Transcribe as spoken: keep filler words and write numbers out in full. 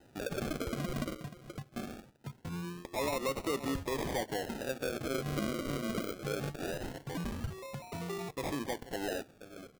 Alright, let's go do this circle. This is like the